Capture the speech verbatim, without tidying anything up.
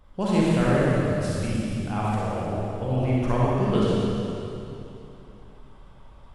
What if there is be, after all, only probability?